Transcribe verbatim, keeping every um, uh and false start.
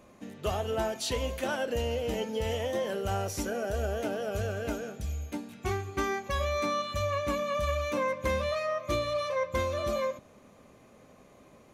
doar la cei care ne lasă.